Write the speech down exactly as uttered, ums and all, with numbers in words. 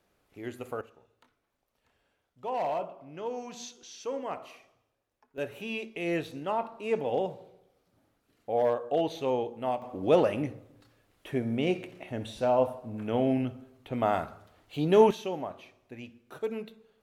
Here's the first one. God knows so much that he is not able, or also not willing, to make himself known to man. He knows so much that he couldn't